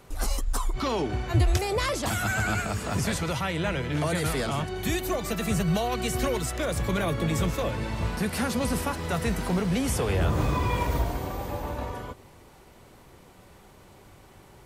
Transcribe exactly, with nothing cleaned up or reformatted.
Go! Det ser ut som att du heilar nu. Du ja, det är fel. Ja. Du tror också att det finns ett magiskt trollspö så kommer allt att bli som förr. Du kanske måste fatta att det inte kommer att bli så igen.